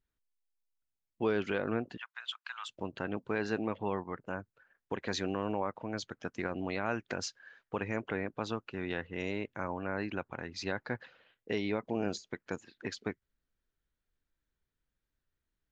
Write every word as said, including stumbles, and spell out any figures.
Pues realmente yo pienso que lo espontáneo puede ser mejor, ¿verdad? Porque así uno no va con expectativas muy altas. Por ejemplo, a mí me pasó que viajé a una isla paradisíaca e iba con expectativas